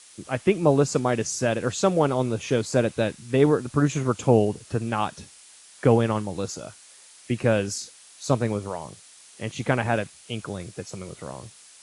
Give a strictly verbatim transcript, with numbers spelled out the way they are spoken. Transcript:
I think Melissa might have said it, or someone on the show said it, that they were the producers were told to not go in on Melissa because something was wrong, and she kind of had an inkling that something was wrong.